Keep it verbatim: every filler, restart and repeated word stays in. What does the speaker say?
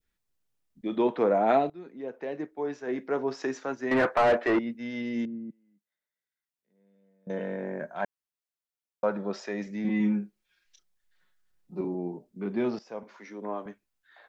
do doutorado e até depois aí para vocês fazerem a parte aí de é, a de vocês de do meu Deus do céu, me fugiu o nome